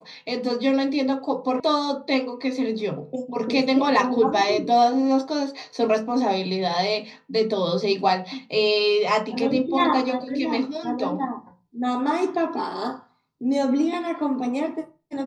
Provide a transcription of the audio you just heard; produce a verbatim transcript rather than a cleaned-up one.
Entonces yo no entiendo co- por todo tengo que ser yo. ¿Por qué tengo la culpa de todas esas cosas? Son responsabilidad de, de todos. E igual, eh, ¿a ti qué te importa yo con quién me Carolina, junto? Carolina, mamá y papá me obligan a acompañarte, no